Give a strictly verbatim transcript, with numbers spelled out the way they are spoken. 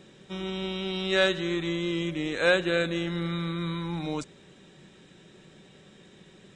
يجري لأجل مسمى